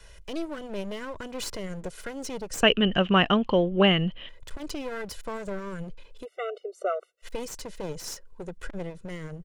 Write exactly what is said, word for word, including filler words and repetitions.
Anyone may now understand the frenzied excitement of my uncle when, twenty yards farther on, he found himself face to face with a primitive man.